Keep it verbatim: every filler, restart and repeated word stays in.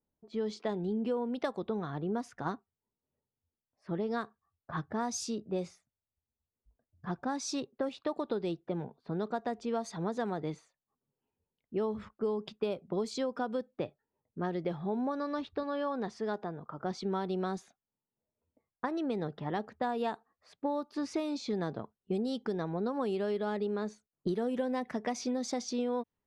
をした人形を見たことがありますか？それがかかしです。かかしと一言で言ってもその形は様々です。洋服を着て帽子をかぶってまるで本物の人のような姿のかかしもあります。アニメのキャラクターやスポーツ選手などユニークなものもいろいろあります。いろいろなかかしの写真を